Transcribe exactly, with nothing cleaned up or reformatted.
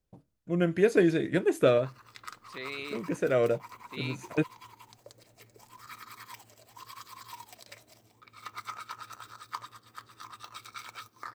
Uno empieza y dice, ¿y dónde estaba? Tengo Sí, que hacer ahora. sí. Entonces, es-